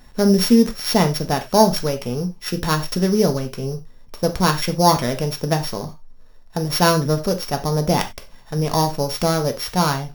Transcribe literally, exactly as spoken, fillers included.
From the soothed sense of that false waking, she passed to the real waking, to the plash of water against the vessel, and the sound of a footstep on the deck, and the awful starlit sky.